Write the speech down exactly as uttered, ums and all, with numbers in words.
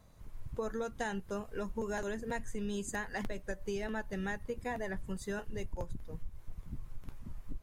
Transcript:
Por lo tanto, los jugadores maximizan la expectativa matemática de la función de costo.